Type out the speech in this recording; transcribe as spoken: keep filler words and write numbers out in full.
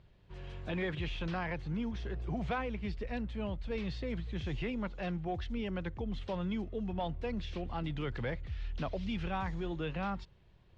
En nu eventjes naar het nieuws. Het, hoe veilig is de N tweehonderdtweeënzeventig tussen Gemert en Boxmeer met de komst van een nieuw onbemand tankstation aan die drukke weg? Nou, op die vraag wil de raad...